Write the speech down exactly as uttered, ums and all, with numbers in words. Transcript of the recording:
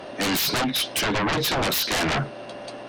and slipped to the retina scanner.